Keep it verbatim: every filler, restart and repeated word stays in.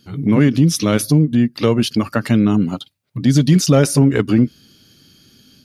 neue Dienstleistung, die, glaube ich, noch gar keinen Namen hat. Und diese Dienstleistung erbringt